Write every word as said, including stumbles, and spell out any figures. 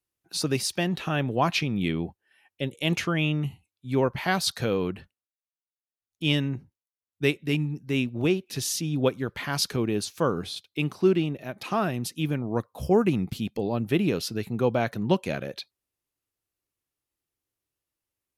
So they spend time watching you and entering your passcode in, they, they, they wait to see what your passcode is first, including at times even recording people on video so they can go back and look at it.